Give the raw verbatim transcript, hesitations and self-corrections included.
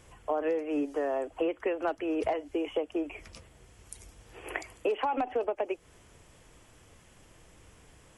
a rövid hétköznapi edzésekig. És harmadsorban pedig